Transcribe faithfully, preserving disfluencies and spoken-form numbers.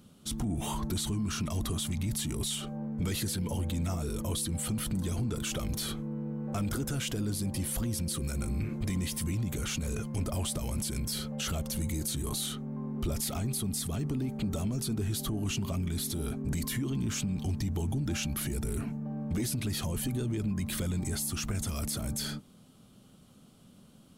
Das Buch des römischen Autors Vegetius, welches im Original aus dem fünften Jahrhundert stammt. An dritter Stelle sind die Friesen zu nennen, die nicht weniger schnell und ausdauernd sind, schreibt Vegetius. Platz eins und zwei belegten damals in der historischen Rangliste die thüringischen und die burgundischen Pferde. Wesentlich häufiger werden die Quellen erst zu späterer Zeit.